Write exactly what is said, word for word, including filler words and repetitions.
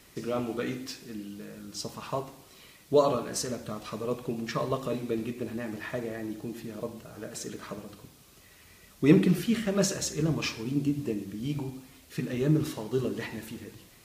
تليجرام وبقيه الصفحات واقرا الاسئله بتاعت حضراتكم، وان شاء الله قريبا جدا هنعمل حاجه يعني يكون فيها رد على اسئله حضراتكم. ويمكن في خمس اسئله مشهورين جدا بيجوا في الايام الفاضله اللي احنا فيها دي.